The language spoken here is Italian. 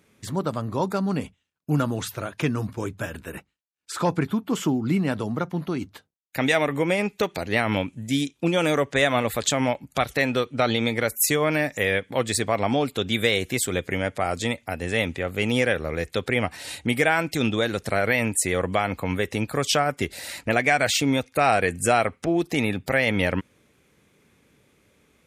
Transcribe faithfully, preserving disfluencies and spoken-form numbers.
da Van Gogh a Monet, una mostra che non puoi perdere. Scopri tutto su lineadombra punto it. Cambiamo argomento, parliamo di Unione Europea, ma lo facciamo partendo dall'immigrazione. Eh, oggi si parla molto di veti sulle prime pagine, ad esempio Avvenire, l'ho letto prima, migranti, un duello tra Renzi e Orban con veti incrociati, nella gara a scimmiottare Zar Putin, il premier